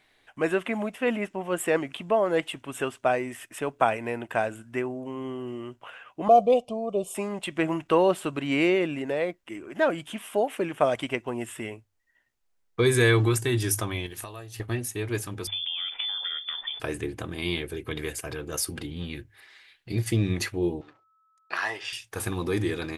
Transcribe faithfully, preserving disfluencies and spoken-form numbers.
Mas eu fiquei muito feliz por você, amigo. Que bom, né? Tipo, seus pais, seu pai, né, no caso, deu um, uma abertura, assim, te perguntou sobre ele, né? Que- Não, e que fofo ele falar que quer conhecer. Pois é, eu gostei disso também. Ele falou, a gente ia conhecer, vai ser uma pessoa, os pais dele também. Aí eu falei que o aniversário era da sobrinha. Enfim, tipo, ai, tá sendo uma doideira, né?